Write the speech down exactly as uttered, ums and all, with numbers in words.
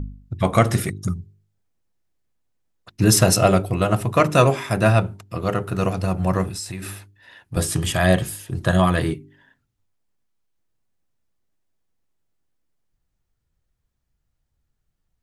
فكرت في ايه؟ طب كنت لسه هسألك والله، انا فكرت اروح دهب، اجرب كده اروح دهب مرة في الصيف. بس مش عارف انت ناوي على ايه.